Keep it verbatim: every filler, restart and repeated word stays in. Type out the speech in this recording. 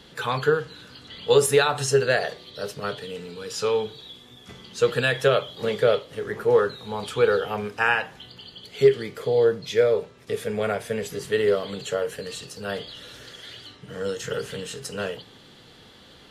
Conquer? Well, it's the opposite of that. That's my opinion anyway. So, so connect up, link up, hit record. I'm on Twitter. I'm at hit record Joe. If and when I finish this video, I'm going to try to finish it tonight. I'm going to really try to finish it tonight.